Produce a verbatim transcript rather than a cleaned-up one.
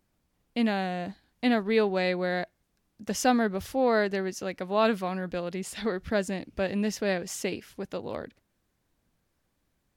in a in a real way, where the summer before there was like a lot of vulnerabilities that were present, but in this way I was safe with the Lord.